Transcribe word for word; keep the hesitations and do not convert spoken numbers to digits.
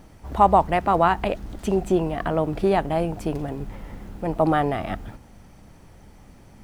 พอบอกได้ป่ะว่าไอ้จริงๆอ่ะอารมณ์ที่อยากได้จริงๆมันมันประมาณไหนอ่ะ